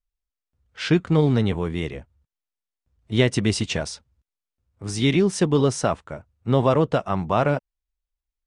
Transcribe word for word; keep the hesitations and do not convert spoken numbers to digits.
Шикнул на него Вере. Я тебе сейчас. Взъярился было Савка, но ворота амбара